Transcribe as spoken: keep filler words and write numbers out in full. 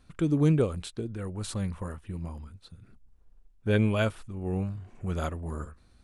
to the window and stood there whistling for a few moments, and then left the room without a word.